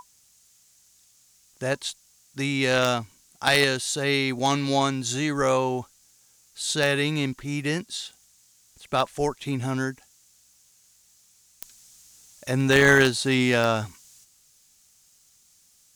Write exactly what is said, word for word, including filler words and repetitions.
That's the uh, I S A one ten setting impedance. It's about fourteen hundred. And there is the uh,